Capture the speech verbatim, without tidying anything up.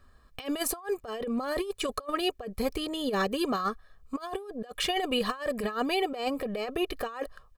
Amazon પર મારી ચુકવણી પદ્ધતિની યાદીમાં મારું દક્ષિણ બિહાર ગ્રામીણ બેંક ડેબિટ કાર્ડ